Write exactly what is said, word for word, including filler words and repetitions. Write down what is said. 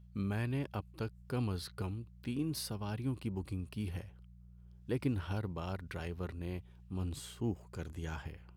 میں نے اب تک کم از کم تین سواریوں کی بکنگ کی ہے، لیکن ہر بار ڈرائیور نے منسوخ کر دیا ہے۔